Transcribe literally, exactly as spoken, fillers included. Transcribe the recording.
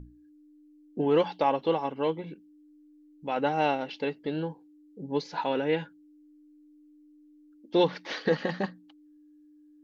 ورحت على طول على الراجل. بعدها اشتريت منه. ببص حواليا، تهت.